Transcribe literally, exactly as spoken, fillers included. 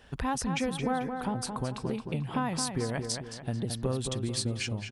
The passengers were, consequently, in high spirits and disposed to be social.